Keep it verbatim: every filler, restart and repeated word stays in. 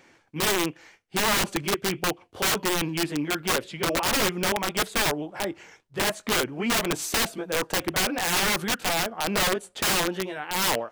Meaning, he wants to get people plugged in using your gifts. You go, well, I don't even know what my gifts are. Well, hey, that's good. We have an assessment that will take about an hour of your time. I know it's challenging in an hour.